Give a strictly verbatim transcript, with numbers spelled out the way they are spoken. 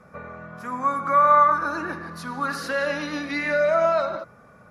To a God, to a Savior.